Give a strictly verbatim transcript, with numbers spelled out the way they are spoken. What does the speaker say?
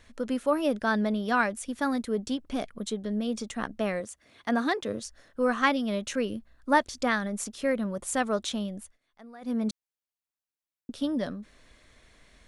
But before he had gone many yards, he fell into a deep pit which had been made to trap bears, and the hunters, who were hiding in a tree, leapt down and secured him with several chains, and led him into the kingdom.